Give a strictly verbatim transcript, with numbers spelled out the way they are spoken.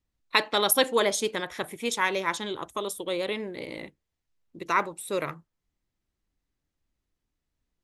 حتى لا صيف ولا شتاء، ما تخففيش عليها عشان الأطفال الصغيرين بيتعبوا بسرعة.